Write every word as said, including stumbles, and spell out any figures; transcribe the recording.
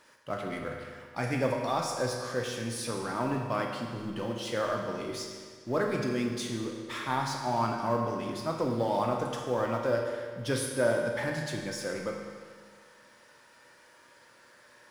Doctor Weaver, I think of us as Christians surrounded by people who don't share our beliefs. What are we doing to pass on our beliefs? Not the law, not the Torah, not the just the, the Pentateuch necessarily, but